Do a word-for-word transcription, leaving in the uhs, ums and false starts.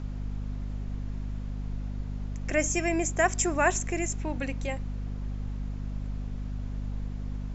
красивые места в чувашской республике